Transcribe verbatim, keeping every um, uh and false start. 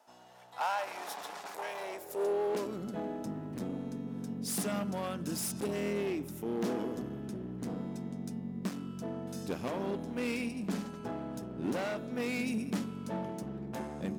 I used to pray for someone to stay for, to hold me, love me, and